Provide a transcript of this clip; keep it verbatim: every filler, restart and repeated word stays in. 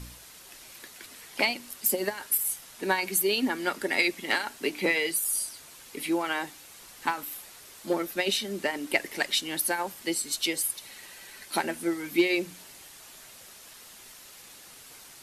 Okay, so that's the magazine. I'm not going to open it up because if you want to have more information, then get the collection yourself. This is just kind of a review.